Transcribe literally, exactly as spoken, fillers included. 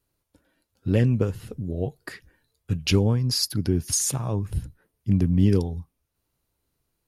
Lambeth Walk adjoins to the south in the middle.